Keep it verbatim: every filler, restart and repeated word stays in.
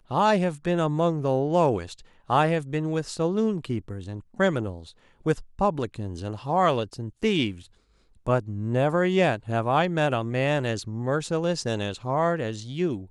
I have been among the lowest. I have been with saloon-keepers and criminals, with publicans and harlots and thieves. But never yet have I met a man as merciless and as hard as you.